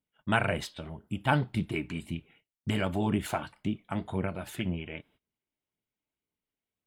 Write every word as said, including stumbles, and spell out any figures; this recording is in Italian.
ma restano i tanti debiti dei lavori fatti ancora da finire.